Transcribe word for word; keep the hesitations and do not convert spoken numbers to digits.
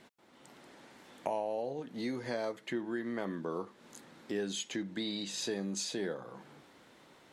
All you have to remember is to be sincere.